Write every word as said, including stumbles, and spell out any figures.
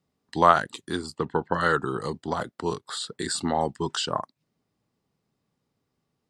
Black is the proprietor of Black Books, a small bookshop.